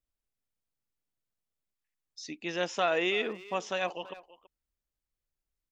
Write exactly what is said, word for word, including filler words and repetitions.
Se quiser sair, eu posso sair a qualquer